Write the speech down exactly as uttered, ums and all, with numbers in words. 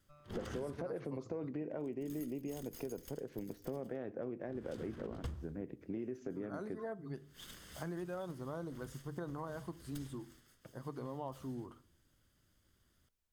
بس هو بس كده الفرق في في فتره. المستوى كبير قوي. ليه ليه ليه بيعمل كده؟ الفرق في المستوى بعيد قوي. الاهلي بقى بعيد قوي عن الزمالك. ليه لسه بيعمل الاهلي كده؟ كده بي- الاهلي بعيد قوي عن الزمالك، بس الفكره ان هو ياخد زيزو، ياخد امام عاشور،